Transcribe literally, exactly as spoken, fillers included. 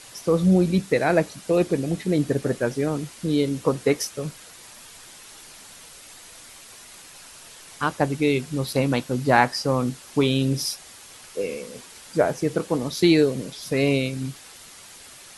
Esto es muy literal, aquí todo depende mucho de la interpretación y el contexto. Ah, casi que, no sé, Michael Jackson, Queens, eh, ya así otro conocido, no sé,